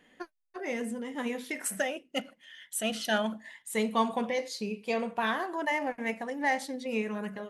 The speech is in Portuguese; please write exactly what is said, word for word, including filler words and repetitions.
mesa, né? Aí eu fico sem, sem chão, sem como competir, que eu não pago, né? Vai ver que ela investe um dinheiro lá naquela